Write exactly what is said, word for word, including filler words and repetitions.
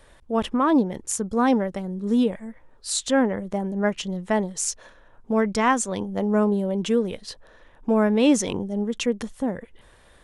What monument sublimer than Lear, sterner than the Merchant of Venice, more dazzling than Romeo and Juliet, more amazing than Richard the Third?